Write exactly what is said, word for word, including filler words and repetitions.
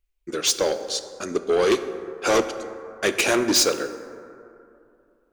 their stalls, and the boy helped a candy seller.